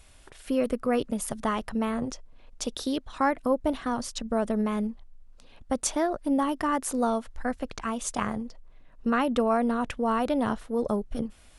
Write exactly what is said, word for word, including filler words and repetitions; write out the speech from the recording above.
Fear the greatness of thy command, to keep heart open house to brother men. But till in thy God's love perfect I stand, my door not wide enough will open.